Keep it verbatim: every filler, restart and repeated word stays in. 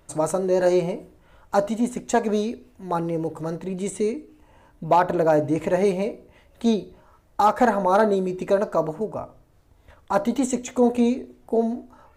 आश्वासन दे रहे हैं। अतिथि शिक्षक भी माननीय मुख्यमंत्री जी से बाट लगाए देख रहे हैं कि आखिर हमारा नियमितीकरण कब होगा। अतिथि शिक्षकों की को